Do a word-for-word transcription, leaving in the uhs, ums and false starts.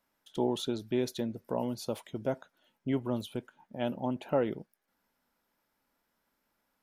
Stores is based in the province of Quebec, New Brunswick and Ontario.